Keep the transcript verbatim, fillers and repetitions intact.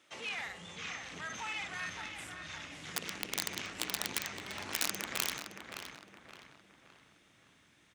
Here, for point of reference.